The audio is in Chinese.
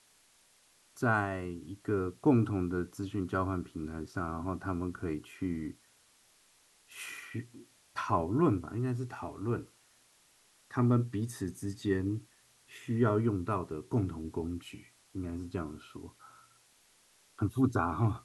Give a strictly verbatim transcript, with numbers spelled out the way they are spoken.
在一个共同的资讯交换平台上，然后他们可以去去讨论吧，应该是讨论他们彼此之间需要用到的共同工具，应该是这样说，很复杂哈。